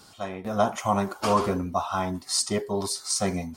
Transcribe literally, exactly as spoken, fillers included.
played electronic organ behind Staples singing.